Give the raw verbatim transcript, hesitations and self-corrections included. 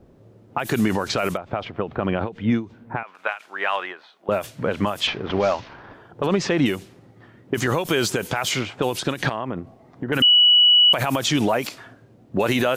I couldn't be more excited about Pastor Philip coming. I hope you have that reality as left as much as well. But let me say to you, if your hope is that Pastor Philip's going to come and you're going to by how much you like what he does,